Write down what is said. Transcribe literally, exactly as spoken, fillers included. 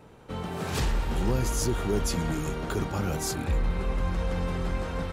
Власть захватили корпорации.